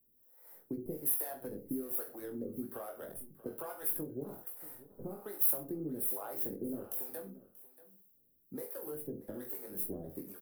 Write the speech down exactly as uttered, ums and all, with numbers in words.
We take a step and it feels like we're making progress. But progress to what? To operate something in this life and in our kingdom? Make a list of everything in this life that you